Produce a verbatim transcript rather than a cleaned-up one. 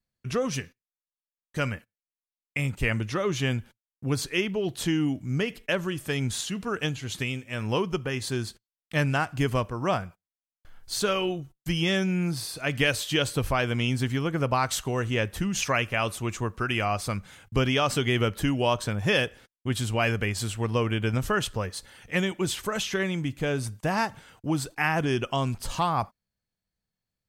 Bedrosian come in. And Cam Bedrosian was able to make everything super interesting and load the bases and not give up a run. So the ends, I guess, justify the means. If you look at the box score, he had two strikeouts, which were pretty awesome, but he also gave up two walks and a hit, which is why the bases were loaded in the first place. And it was frustrating because that was added on top